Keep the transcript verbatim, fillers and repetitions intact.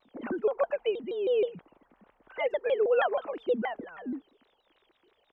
ทำตัวปกติดีใครจะไปรู้หรอกว่าเขาคิดแบบนั้น